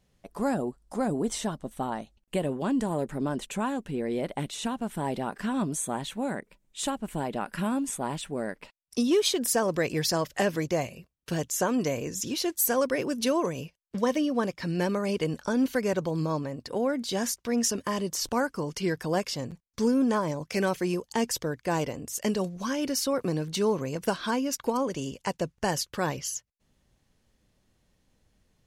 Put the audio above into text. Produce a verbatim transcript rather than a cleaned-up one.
Grow, grow with Shopify. Get a one dollar per month trial period at shopify.com slash work. Shopify.com slash work. You should celebrate yourself every day, but some days you should celebrate with jewelry. Whether you want to commemorate an unforgettable moment or just bring some added sparkle to your collection, Blue Nile can offer you expert guidance and a wide assortment of jewelry of the highest quality at the best price.